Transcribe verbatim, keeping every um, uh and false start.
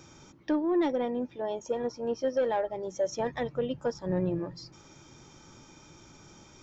Tuvo una gran influencia en los inicios de la organización Alcohólicos Anónimos.